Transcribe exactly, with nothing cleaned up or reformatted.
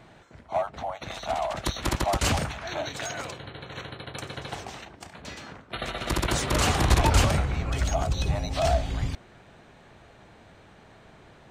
Hardpoint is ours. Hardpoint contested. U A V recon standing by.